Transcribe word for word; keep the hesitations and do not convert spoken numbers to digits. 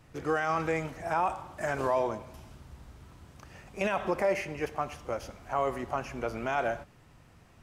Grounding out and rolling. In application, you just punch the person. However you punch them doesn't matter.